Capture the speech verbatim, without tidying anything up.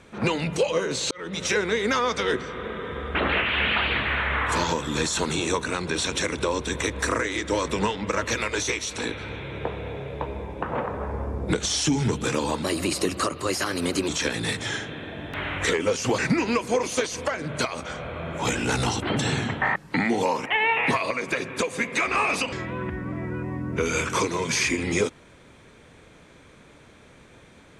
Non può essermi cene nate! Folle sono io, grande sacerdote, che credo ad un'ombra che non esiste. Nessuno però ha mai visto il corpo esanime di Micene. Che la sua non forse spenta quella notte. Muore, maledetto ficcanaso! E conosci il mio